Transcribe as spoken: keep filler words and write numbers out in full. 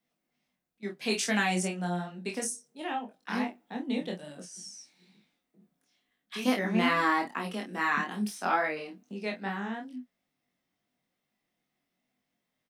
you're patronizing them because, you know, I, I'm new to this. I get mad. I get mad. I'm sorry. You get mad?